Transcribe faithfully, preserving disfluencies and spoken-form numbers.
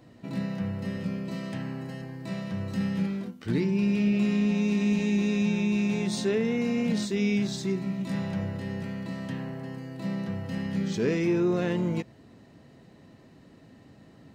Please say C C, say you and you.